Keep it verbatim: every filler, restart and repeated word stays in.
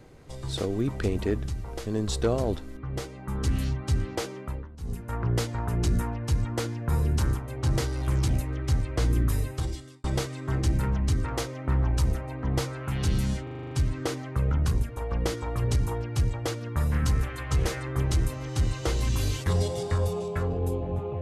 So we painted and installed.